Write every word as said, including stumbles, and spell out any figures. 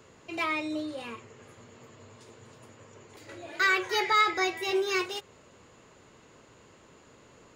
डाल लिया। आज के बाद बच्चे नहीं आते।